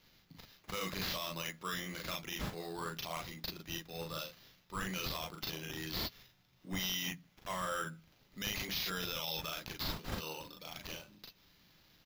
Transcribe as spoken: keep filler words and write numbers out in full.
focused on like bringing the company forward, talking to the people that bring those opportunities. We are making sure that all of that gets fulfilled on the back end.